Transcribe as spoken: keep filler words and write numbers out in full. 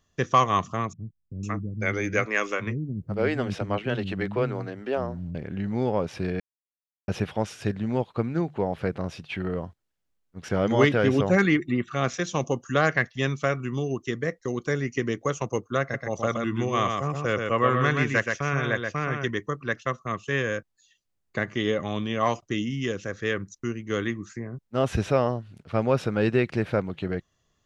très fort en France, hein, dans les dernières années. Ah bah oui, non, mais ça marche bien, les Québécois, nous, on aime bien, hein. L'humour, c'est assez français, c'est de l'humour comme nous, quoi, en fait, hein, si tu veux. Donc c'est vraiment oui, intéressant. Oui, autant les, les Français sont populaires quand ils viennent faire de l'humour au Québec, qu'autant les Québécois sont populaires quand, quand ils vont faire de l'humour en France. France euh, probablement, probablement les accents, l'accent québécois puis l'accent français, euh, quand on est hors pays, ça fait un petit peu rigoler aussi. Hein? Non, c'est ça. Hein. Enfin, moi, ça m'a aidé avec les femmes au Québec.